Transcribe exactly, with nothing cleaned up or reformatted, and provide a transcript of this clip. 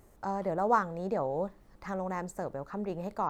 เอ่อเดี๋ยวระหว่างนี้เดี๋ยวทางโรงแรมเสิร์ฟเวลคัมดริงก์ให้ก่อน